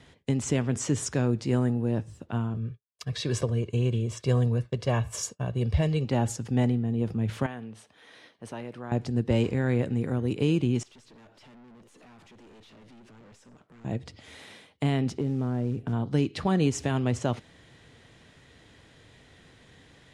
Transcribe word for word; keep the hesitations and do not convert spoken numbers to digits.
in San Francisco dealing with, um, actually it was the late eighties, dealing with the deaths, uh, the impending deaths of many, many of my friends as I had arrived in the Bay Area in the early eighties, just about ten minutes after the H I V virus arrived. And in my uh, late twenties, found myself